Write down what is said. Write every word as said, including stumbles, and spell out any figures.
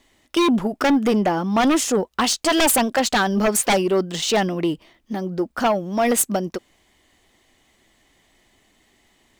ಈ ಭೂಕಂಪದಿಂದ ಮನುಷ್ರು ಅಷ್ಟೆಲ್ಲ ಸಂಕಷ್ಟ ಅನುಭವಿಸ್ತಾ ಇರೋ ದೃಶ್ಯ ನೋಡಿ ನಂಗ್ ದುಃಖ ಉಮ್ಮಳಿಸ್ ಬಂತು.